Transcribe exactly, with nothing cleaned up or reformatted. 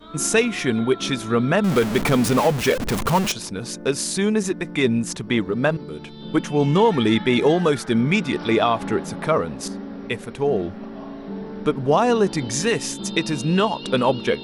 Sensation which is remembered becomes an object of consciousness as soon as it begins to be remembered, which will normally be almost immediately after its occurrence, if at all. But while it exists, it is not an object